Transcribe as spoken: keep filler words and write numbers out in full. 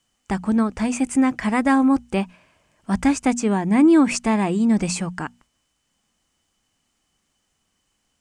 たこの大切な体をもって、私たちは何をしたらいいのでしょうか。